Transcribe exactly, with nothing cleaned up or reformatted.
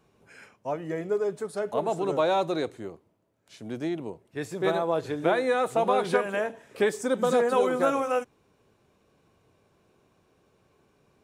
Abi yayında da en çok sen konuştun. Ama bunu bayağıdır yapıyor. Şimdi değil bu. Kesin Fenerbahçeli. Ben ya sabah akşam kestirip ben atıyorum.